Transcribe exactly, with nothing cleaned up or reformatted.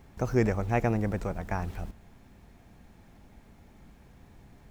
ก็คือเดี๋ยวคนไข้กำลังจะไปตรวจอาการครับ